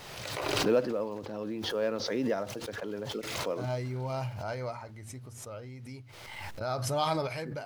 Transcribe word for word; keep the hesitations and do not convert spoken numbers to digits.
دلوقتي بقى متعودين شويه، انا صعيدي على فكره، خلي بالك برضه. ايوه ايوه يا حاج سيكو الصعيدي. لا بصراحه انا بحب